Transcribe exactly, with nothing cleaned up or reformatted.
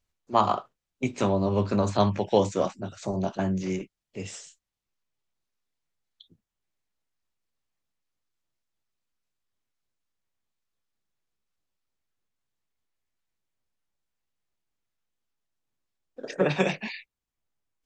まあ、いつもの僕の散歩コースは、なんかそんな感じです。